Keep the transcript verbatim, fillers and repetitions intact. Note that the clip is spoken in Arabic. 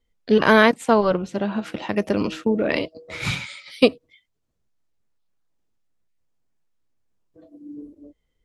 لا انا عايز اتصور بصراحة في الحاجات المشهورة يعني.